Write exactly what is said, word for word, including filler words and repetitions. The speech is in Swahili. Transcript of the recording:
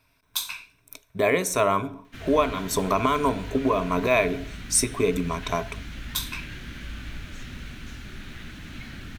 Dar es Salaam huwa na msongamano mkubwa wa magari siku ya Jumatatu.